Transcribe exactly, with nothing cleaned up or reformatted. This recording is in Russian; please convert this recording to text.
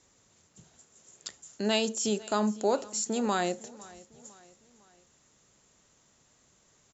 найти компот снимает